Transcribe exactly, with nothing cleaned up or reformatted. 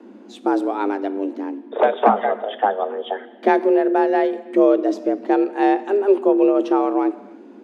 سپاس بۆ ئامادەبوونتان. کاک و نەربالای تۆ دەست پێ بکەم ئەم ئەم کۆبوونەوە چاوەڕوان